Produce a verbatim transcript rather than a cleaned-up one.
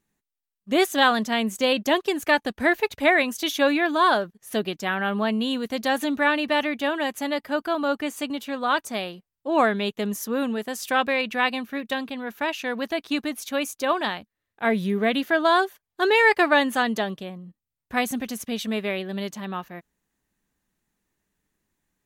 This Valentine's Day, Dunkin's got the perfect pairings to show your love. So get down on one knee with a dozen brownie batter donuts and a cocoa mocha signature latte. Or make them swoon with a strawberry dragon fruit Dunkin' refresher with a Cupid's Choice donut. Are you ready for love? America runs on Dunkin'. Price and participation may vary. Limited time offer.